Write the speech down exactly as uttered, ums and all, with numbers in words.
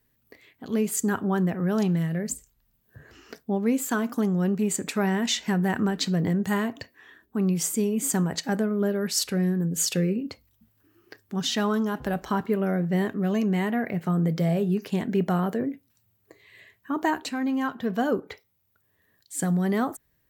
At least not one that really matters. Will recycling one piece of trash have that much of an impact when you see so much other litter strewn in the street? Will showing up at a popular event really matter if on the day you can't be bothered? How about turning out to vote? Someone else